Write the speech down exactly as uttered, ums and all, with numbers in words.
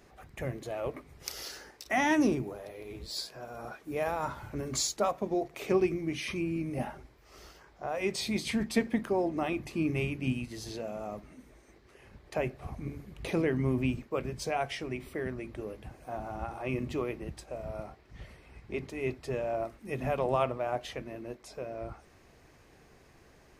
it turns out. Anyways, uh, yeah, an unstoppable killing machine. Uh, it's, it's your typical nineteen eighties uh, type killer movie, but it's actually fairly good. Uh, I enjoyed it. Uh, it it uh, it had a lot of action in it. Uh,